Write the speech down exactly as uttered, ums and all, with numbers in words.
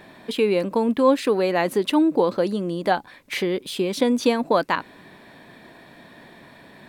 大学员工多数为来自中国和印尼的，持学生签或打